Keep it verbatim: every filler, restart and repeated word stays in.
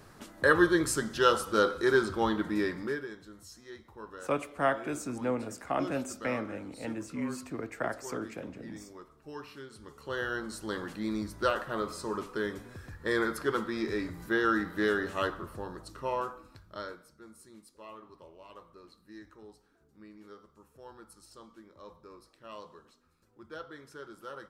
Everything suggests that it is going to be a mid-engine C eight Corvette. Such practice is known as content spamming and is used to attract search engines. With Porsches, McLarens, Lamborghinis, that kind of sort of thing. And it's going to be a very, very high performance car. Uh, it's been seen spotted with a lot of those vehicles, meaning that the performance is something of those calibers. With that being said, is that a